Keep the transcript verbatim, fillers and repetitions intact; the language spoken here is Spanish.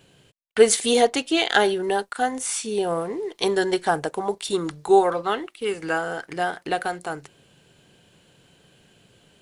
Pues fíjate que hay una canción en donde canta como Kim Gordon, que es la, la, la cantante.